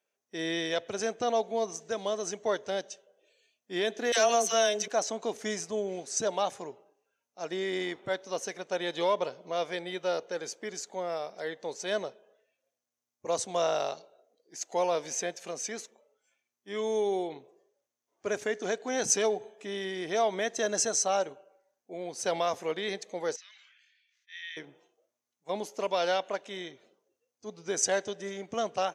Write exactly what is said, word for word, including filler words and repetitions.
e apresentando algumas demandas importantes. E entre elas a indicação que eu fiz de um semáforo ali perto da Secretaria de Obra, na Avenida Telespires com a Ayrton Senna, próxima à Escola Vicente Francisco, e o prefeito reconheceu que realmente é necessário um semáforo ali, a gente conversou, e vamos trabalhar para que tudo dê certo de implantar